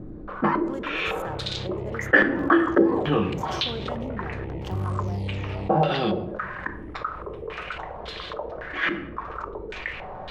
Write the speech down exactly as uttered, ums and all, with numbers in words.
Blwyddyn nesaf,